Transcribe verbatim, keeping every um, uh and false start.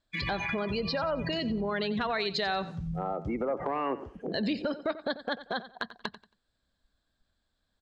of Columbia. Joe, good morning. How are you, Joe? Uh, vive la France. Uh, vive la France.